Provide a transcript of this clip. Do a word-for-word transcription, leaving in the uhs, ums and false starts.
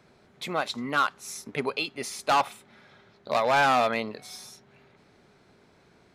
too much nuts, and people eat this stuff. They're like, wow, I mean, it's